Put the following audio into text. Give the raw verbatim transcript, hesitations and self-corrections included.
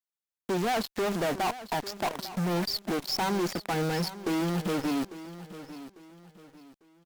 He just drove the dog of stocks moves with some disappointments weighing heavily.